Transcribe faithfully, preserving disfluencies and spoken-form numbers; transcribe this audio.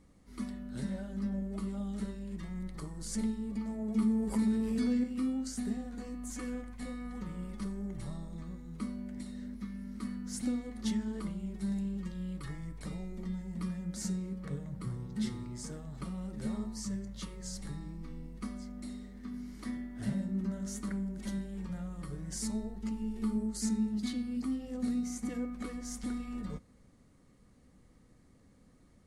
Глянув я рибонько срібною хвилею, стелиться в полі туман. Стопчані ніби променем сипами, чи загадався, чи спить. Ген на струнки, на високій усичині листя пестливо.